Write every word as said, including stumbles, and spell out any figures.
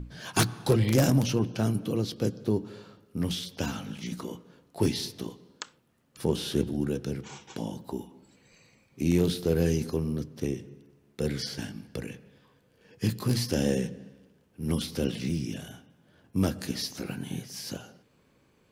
Accogliamo soltanto l'aspetto nostalgico, questo fosse pure per poco. Io starei con te per sempre. E questa è nostalgia, ma che stranezza.